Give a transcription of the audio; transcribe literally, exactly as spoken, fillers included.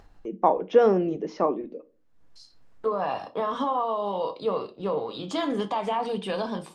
保证你的效率的。对，然后有有一阵子大家就觉得很